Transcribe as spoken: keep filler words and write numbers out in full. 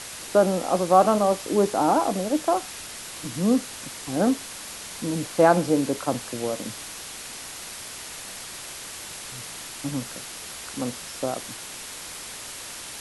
Dann, also war dann aus U S A, Amerika, mhm. Okay. Im Fernsehen bekannt geworden. Mhm. Okay. Kann man so sagen.